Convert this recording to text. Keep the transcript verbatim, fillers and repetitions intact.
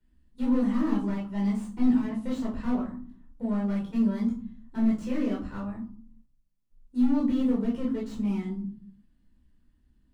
You will have, like Venice, an artificial power, or, like England, a material power. You will be the wicked rich man.